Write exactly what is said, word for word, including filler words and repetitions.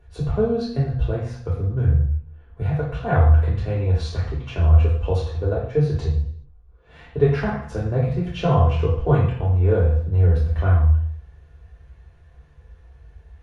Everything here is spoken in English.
Suppose in the place of the Moon we have a cloud containing a static charge of positive electricity. It attracts a negative charge to a point on the Earth nearest the cloud.